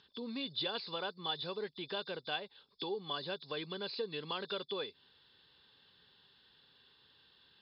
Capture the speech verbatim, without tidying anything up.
तुम्ही ज्या स्वरात माझ्यावर टीका करताय तो माझ्यात वैमनस्य निर्माण करतोय.